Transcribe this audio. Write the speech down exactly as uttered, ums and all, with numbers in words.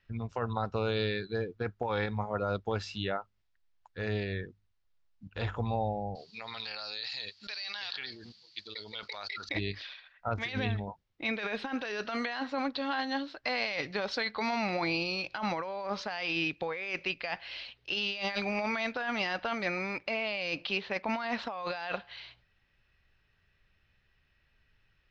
en un formato de, de, de poemas, ¿verdad? De poesía. Eh, es como una manera de Drenar. escribir un poquito lo que me pasa, así, así Mire, mismo. interesante. Yo también hace muchos años, eh, yo soy como muy amorosa y poética y en algún momento de mi vida también eh, quise como desahogar